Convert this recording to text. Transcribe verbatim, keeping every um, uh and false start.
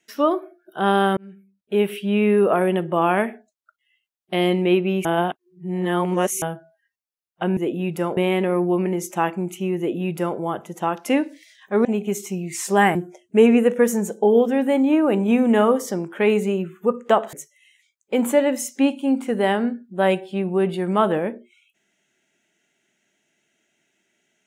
useful um, if you are in a bar and maybe uh, no uh, um, that you don't, man or a woman is talking to you that you don't want to talk to. A real technique is to use slang. Maybe the person's older than you and you know some crazy whipped up. Instead of speaking to them like you would your mother,